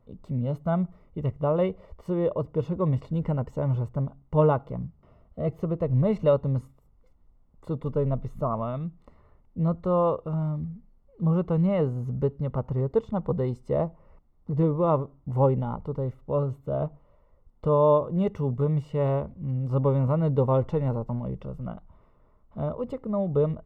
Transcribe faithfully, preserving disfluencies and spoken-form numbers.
kim jestem i tak dalej, to sobie od pierwszego myślnika napisałem, że jestem Polakiem. A jak sobie tak myślę o tym, co tutaj napisałem, no to um, może to nie jest zbytnio patriotyczne podejście. Gdyby była wojna tutaj w Polsce, to nie czułbym się zobowiązany do walczenia za tą ojczyznę. E, ucieknąłbym